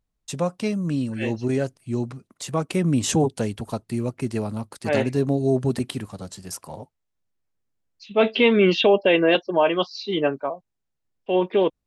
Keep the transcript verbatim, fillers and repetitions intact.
千葉県民をはい、ち呼ぶや、呼ぶ、千葉県民招待とかっていうわけではなくて、誰はい。でも応募できる形ですか？千葉県民招待のやつもありますし、なんか、東京